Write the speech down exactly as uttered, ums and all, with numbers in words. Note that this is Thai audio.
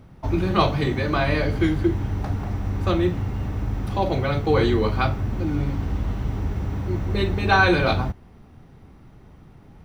เลื่อนออกไปอีกได้ไหมอ่ะคือคือตอนนี้พ่อผมกำลังป่วยอยู่อะครับมันไม่ไม่ได้เลยเหรอครับ